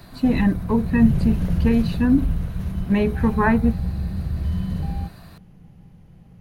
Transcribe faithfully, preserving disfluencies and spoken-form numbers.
Security and authentication may provide